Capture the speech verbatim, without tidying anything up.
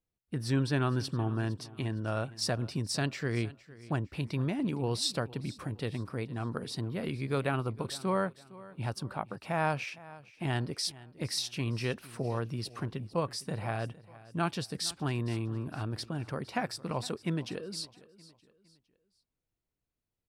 It zooms in on this moment in the seventeenth century when painting manuals start to be printed in great numbers. And yeah, you could go down to the bookstore, you had some copper cash, and ex- exchange it for these printed books that had not just explaining um, explanatory text, but also images.